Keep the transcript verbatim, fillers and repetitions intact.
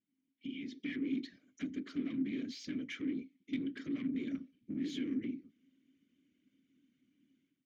He is buried at the Columbia Cemetery in Columbia, Missouri.